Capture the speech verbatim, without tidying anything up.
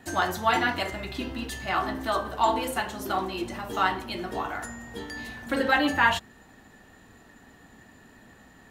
ones, why not get them a cute beach pail and fill it with all the essentials they'll need to have fun in the water? For the Bunny Fashion